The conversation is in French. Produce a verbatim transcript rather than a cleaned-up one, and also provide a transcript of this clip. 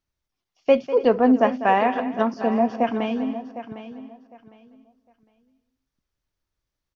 Faites-vous de bonnes affaires dans ce Montfermeil?